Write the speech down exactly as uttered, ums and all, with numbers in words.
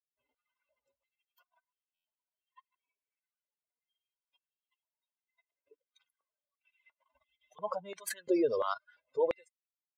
この亀戸線というのは、東武鉄